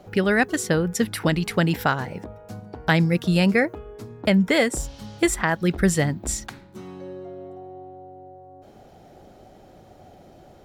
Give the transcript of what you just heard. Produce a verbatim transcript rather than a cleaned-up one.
popular episodes of twenty twenty-five. I'm Ricky Enger, and this is Hadley Presents.